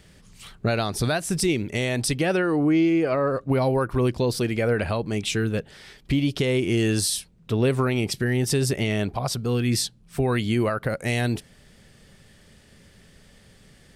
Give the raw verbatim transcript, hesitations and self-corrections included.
Right on. So that's the team. And together we are, we all work really closely together to help make sure that P D K is delivering experiences and possibilities for you, our, and